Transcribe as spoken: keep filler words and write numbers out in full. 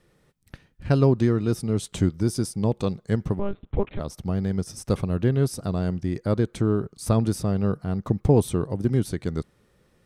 Hello, dear listeners, to This Is Not an Improvised Podcast. My name is Stefan Ardenius, and I am the editor, sound designer, and composer of the music in this.